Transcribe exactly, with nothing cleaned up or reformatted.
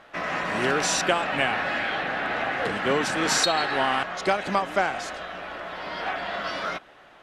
Here's Scott now. He goes to the sideline. It's got to come out fast.